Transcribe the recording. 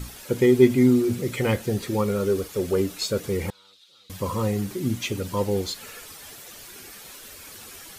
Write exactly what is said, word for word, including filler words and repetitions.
but they, they do connect into one another with the wakes that they have behind each of the bubbles.